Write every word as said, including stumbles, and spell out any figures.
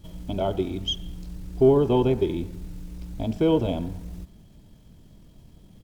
and our deeds, poor though they be, and fill them